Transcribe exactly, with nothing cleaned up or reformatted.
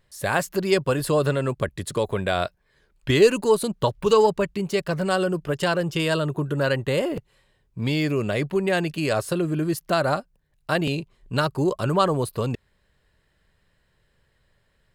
శాస్త్రీయ పరిశోధనను పట్టించుకోకుండా, పేరు కోసం తప్పుదోవ పట్టించే కథనాలను ప్రచారం చేయాలనుకుంటున్నారంటే, మీరు నైపుణ్యానికి అసలు విలువిస్తారా అని నాకు అనుమానం వస్తోంది.